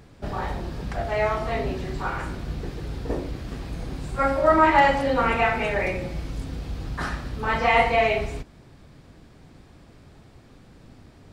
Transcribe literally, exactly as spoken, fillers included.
But they also need your time. Before my husband and I got married, my dad gave